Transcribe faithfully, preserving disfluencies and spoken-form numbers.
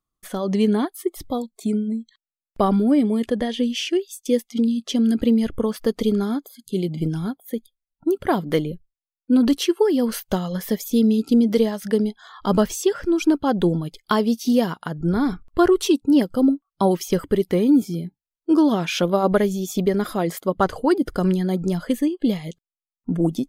Сал двенадцать с полтинной. По-моему, это даже еще естественнее, чем, например, просто тринадцать или двенадцать. Не правда ли? Но до чего я устала со всеми этими дрязгами? Обо всех нужно подумать, а ведь я одна, поручить некому, а у всех претензии. Глаша, вообрази себе нахальство, подходит ко мне на днях и заявляет: «Будете